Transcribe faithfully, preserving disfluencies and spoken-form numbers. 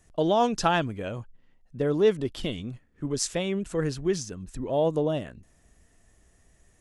A long time ago, there lived a king who was famed for his wisdom through all the land.